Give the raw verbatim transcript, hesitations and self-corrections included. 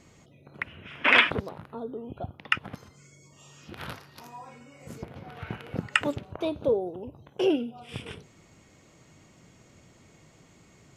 आलू का potato